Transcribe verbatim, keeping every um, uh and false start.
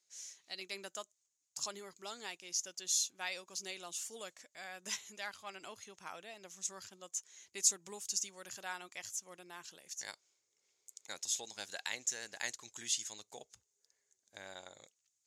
En ik denk dat dat gewoon heel erg belangrijk is. Dat dus wij ook als Nederlands volk uh, d- daar gewoon een oogje op houden. En ervoor zorgen dat dit soort beloftes die worden gedaan ook echt worden nageleefd. Ja. Nou, tot slot nog even de, eind, de eindconclusie van de C O P. Uh,